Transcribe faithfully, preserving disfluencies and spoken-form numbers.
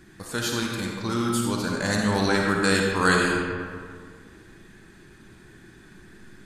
officially concludes with an annual Labor Day parade.